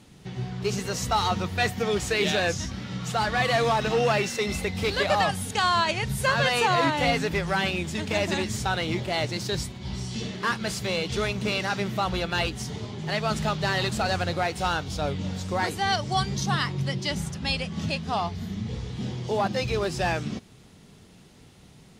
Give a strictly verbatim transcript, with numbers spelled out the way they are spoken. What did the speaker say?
This is the start of the festival season. Yes. It's like Radio One always seems to kick Look it off. Look at that sky, it's summertime. I mean, who cares if it rains? Who cares if it's sunny? Who cares? It's just atmosphere, drinking, having fun with your mates. And everyone's come down, it looks like they're having a great time, so it's great. Was there one track that just made it kick off? Oh, I think it was... Um,